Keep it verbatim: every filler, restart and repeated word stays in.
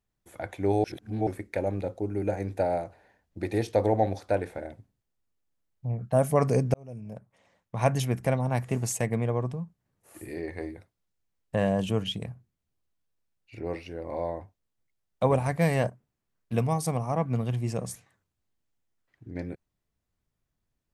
في اكلهم في الكلام ده كله، لا انت بتعيش تجربة مختلفة يعني. مم. انت عارف برضه ايه الدولة اللي محدش بيتكلم عنها كتير بس هي جميلة برضه؟ ايه هي؟ آه جورجيا. جورجيا، اه. اول حاجة هي لمعظم العرب من غير فيزا اصلا. من